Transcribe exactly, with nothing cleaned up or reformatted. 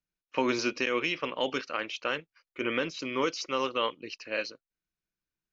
Volgens de theorie van Albert Einstein kunnen mensen nooit sneller dan het licht reizen.